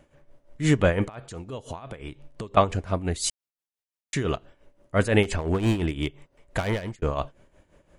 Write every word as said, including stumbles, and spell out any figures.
日本人把整个华北都当成他们的市了，而在那场瘟疫里，感染者